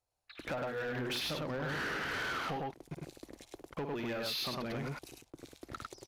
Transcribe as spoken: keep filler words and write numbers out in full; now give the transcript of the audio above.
guy right here somewhere. Hopefully he has something.